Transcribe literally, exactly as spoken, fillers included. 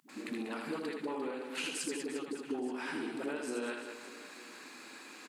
w gminach do tej pory wszystkie tego typu imprezy